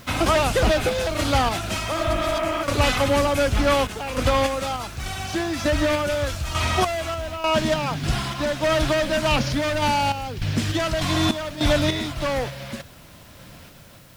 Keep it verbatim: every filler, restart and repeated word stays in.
¡Hay que meterla! ¡Arla como la metió Cardona! ¡Sí, señores! ¡Fuera del área! ¡Llegó el gol de Nacional! ¡Qué alegría, Miguelito!